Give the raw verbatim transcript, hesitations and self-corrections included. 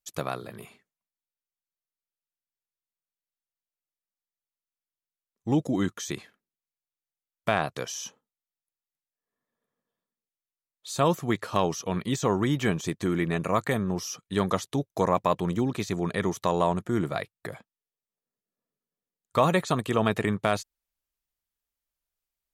ystävälleni. Luku yksi. Päätös. Southwick House on iso Regency-tyylinen rakennus, jonka stukkorapatun julkisivun edustalla on pylväikkö. Kahdeksan kilometrin päästä